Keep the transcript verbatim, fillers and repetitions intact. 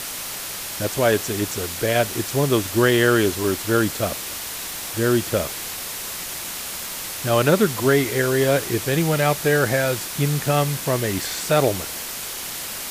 That's why it's a, it's a bad, it's one of those gray areas where it's very tough. Very tough. Now another gray area, if anyone out there has income from a settlement,